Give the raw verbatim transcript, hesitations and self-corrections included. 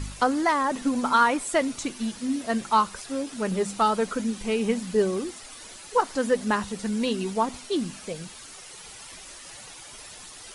A lad whom I sent to Eton and Oxford when his father couldn't pay his bills? What does it matter to me what he thinks?